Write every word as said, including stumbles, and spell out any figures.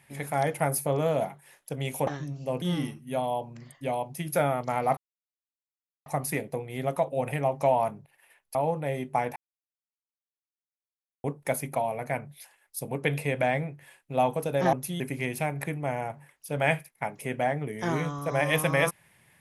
คล้ายๆ transferer อ่ะจะมีคนเราที่ยอมยอมที่จะมารับความเสี่ยงตรงนี้แล้วก็โอนให้เราก่อนแล้วในปลายทางสมมติกสิกรแล้วกันสมมุติเป็น K-Bank เราก็จะได้รับที่ notification ขึ้นมาใช่ไหมผ่าน K-Bank หรือใช่ไหม เอส เอ็ม เอส